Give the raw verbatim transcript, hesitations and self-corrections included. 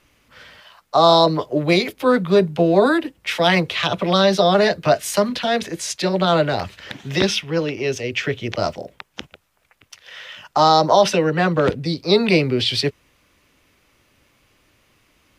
Um, wait for a good board, try and capitalize on it, but sometimes it's still not enough. This really is a tricky level. Um, also, remember, the in-game boosters, if